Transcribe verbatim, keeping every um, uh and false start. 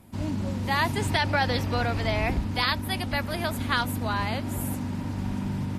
That's a Step Brothers boat over there. That's like a Beverly Hills Housewives.